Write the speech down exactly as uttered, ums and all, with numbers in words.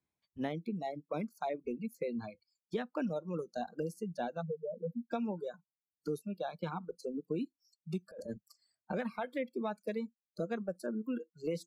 निन्यानवे पॉइंट पाँच degree Fahrenheit. ये आपका नॉर्मल होता है। अगर इससे ज़्यादा हो गया या फिर कम हो गया तो उसमें क्या है कि हाँ बच्चे में कोई दिक्कत है। अगर हार्ट रेट की बात करें तो अगर बच्चा बिल्कुल रेस्ट